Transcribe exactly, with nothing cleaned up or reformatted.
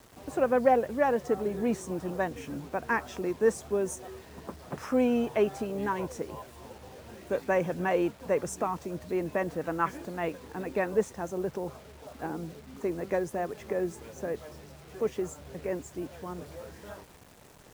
Sort of a rel relatively recent invention, but actually this was pre eighteen ninety that they had made, they were starting to be inventive enough to make, and again this has a little um, thing that goes there which goes, so it pushes against each one.